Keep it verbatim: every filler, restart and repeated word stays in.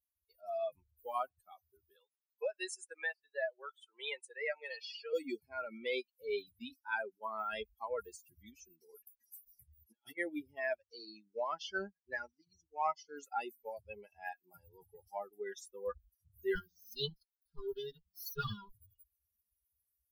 um, quadcopter build. But this is the method that works for me, and today I'm going to show you how to make a D I Y power distribution board. Now here we have a washer. Now these washers, I bought them at my local hardware store. They're zinc coated, so